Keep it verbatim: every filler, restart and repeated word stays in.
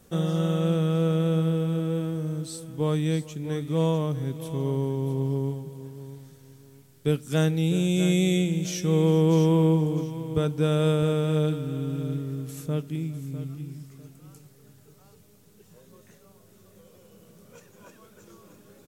است با یک نگاه تو به غنی شد بدل فقیر.